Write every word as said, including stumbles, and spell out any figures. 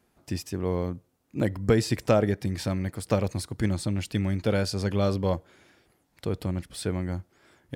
Tisti je bilo nek basic targeting, sam neko starostno skupino sem naštimo interese za glasbo. To je to nič posebnega.